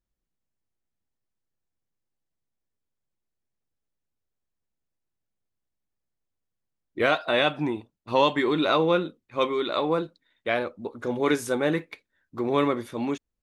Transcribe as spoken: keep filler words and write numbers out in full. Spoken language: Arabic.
يا يا ابني، هو بيقول الاول هو بيقول الاول يعني ب- جمهور الزمالك جمهور ما بيفهموش